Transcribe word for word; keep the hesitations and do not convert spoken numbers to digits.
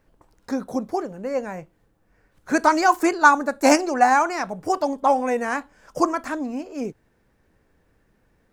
คือคุณพูดอย่างนั้นได้ยังไงคือตอนนี้ออฟฟิศเรามันจะเจ๊งอยู่แล้วเนี่ยผมพูดตรงๆเลยนะคุณมาทำอย่างนี้อีก